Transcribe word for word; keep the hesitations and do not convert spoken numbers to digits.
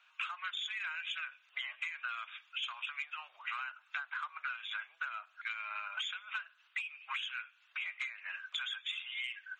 他们虽然是缅甸的少数民族武装，但他们的人的这个身份并不是缅甸人，这是其一。